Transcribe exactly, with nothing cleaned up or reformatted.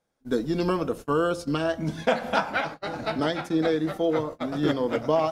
The, you remember the first Mac, nineteen eighty-four, you know, the box.